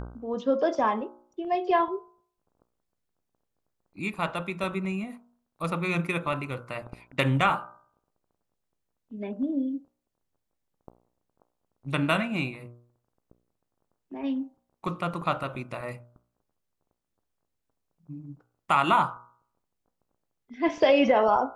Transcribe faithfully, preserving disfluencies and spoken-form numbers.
बूझो तो जाने कि मैं क्या हूँ। ये खाता पीता भी नहीं है और सबके घर की रखवाली करता है। डंडा। नहीं। डंडा नहीं है ये। नहीं। कुत्ता तो खाता पीता है। हम्म, ताला। सही जवाब।